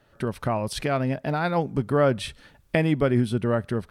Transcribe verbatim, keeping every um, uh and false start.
of college scouting. And I don't begrudge anybody who's a director of